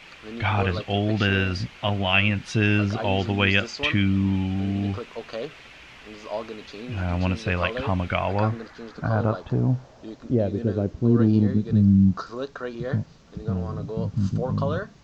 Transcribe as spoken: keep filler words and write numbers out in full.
God, as like old as alliances, like all the way up to... And click OK. And this is all gonna change. I want to say like Kamigawa like add up like, to. You can, yeah, because I played right here, you're gonna click right here, and you're gonna want to go four color.